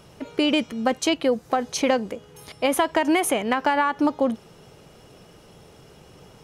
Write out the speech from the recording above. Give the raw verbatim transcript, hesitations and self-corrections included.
पीड़ित बच्चे के ऊपर छिड़क दे। ऐसा करने से नकारात्मक ऊर्जा